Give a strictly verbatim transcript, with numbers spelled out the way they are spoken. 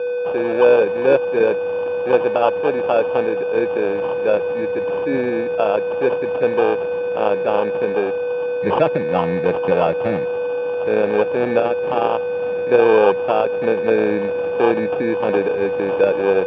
uh, just uh, just about thirty-five hundred acres that you could see uh, just the timber uh, down from the, the second run that uh, I came. And within that park, there were approximately thirty-two hundred acres that were